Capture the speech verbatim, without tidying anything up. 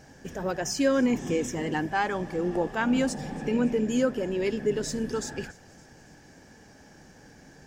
Estas vacaciones que se adelantaron, que hubo cambios, tengo entendido que a nivel de los centros